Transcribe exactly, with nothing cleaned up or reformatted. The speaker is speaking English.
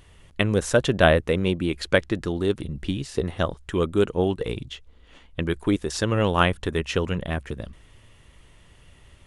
And with such a diet they may be expected to live in peace and health to a good old age, and bequeath a similar life to their children after them.